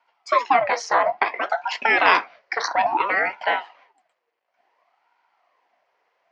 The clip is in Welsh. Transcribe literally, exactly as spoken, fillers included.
Teithio'n gyson ac wedi pellgyrru, cychwyn un o'r Hydref.